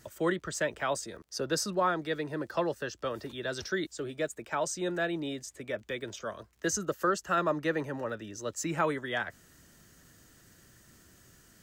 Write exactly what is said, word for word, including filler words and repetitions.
forty percent calcium. So this is why I'm giving him a cuttlefish bone to eat as a treat, so he gets the calcium that he needs to get big and strong. This is the first time I'm giving him one of these. Let's see how he reacts.